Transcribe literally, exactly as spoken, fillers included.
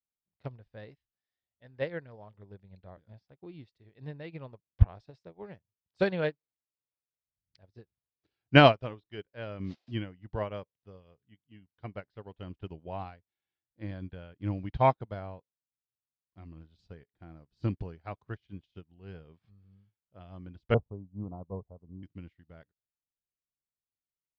come to faith, and they are no longer living in darkness like we used to. And then they get on the process that we're in. So anyway, that was it. No, I thought it was good. Um, you know, you brought up the, you, you come back several times to the why. And, uh, you know, when we talk about, I'm going to just say it kind of simply, how Christians should live, mm-hmm. um, and especially you and I both have a youth ministry back.